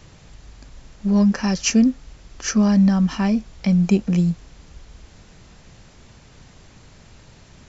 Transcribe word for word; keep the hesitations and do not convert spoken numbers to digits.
Wong Kah Chun Chua Nam Hai and Dick Lee